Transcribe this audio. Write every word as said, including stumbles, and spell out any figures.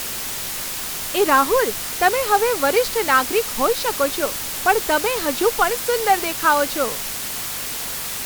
એ રાહુલ, તમે હવે વરિષ્ઠ નાગરિક હોઈ શકો છો, પણ તમે હજુ પણ સુંદર દેખાઓ છો.